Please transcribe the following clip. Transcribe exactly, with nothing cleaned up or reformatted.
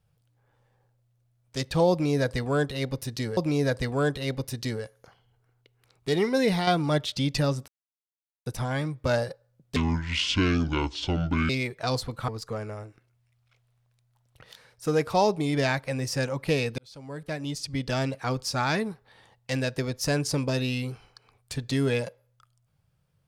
They told me that they weren't able to do it. They told me that they weren't able to do it. They didn't really have much details at the time, but they were just saying that somebody else would call what was going on. So they called me back and they said, okay, there's some work that needs to be done outside and that they would send somebody to do it